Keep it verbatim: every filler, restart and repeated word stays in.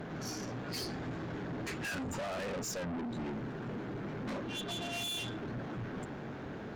and I ascended you.